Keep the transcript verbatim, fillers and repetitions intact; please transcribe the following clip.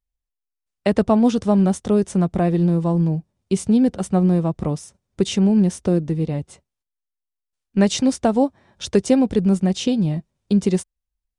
Это поможет вам настроиться на правильную волну и снимет основной вопрос, почему мне стоит доверять. Начну с того, что тема предназначения интересует.